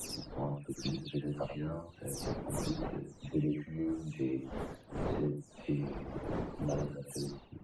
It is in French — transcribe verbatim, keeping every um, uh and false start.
Hein, tout de suite, végétarien, c'est compliqué, des légumes, des, des, des, des, des, des, des, des, des,